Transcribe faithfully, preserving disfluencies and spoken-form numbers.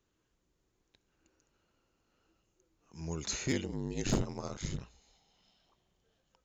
мультфильм миша маша